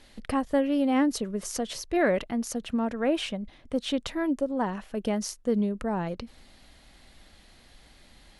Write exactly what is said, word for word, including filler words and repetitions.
But Catherine answered with such spirit and such moderation that she turned the laugh against the new bride.